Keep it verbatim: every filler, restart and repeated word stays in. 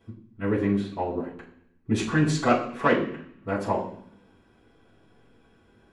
Everything's all right. Miss Prince got frightened, that's all.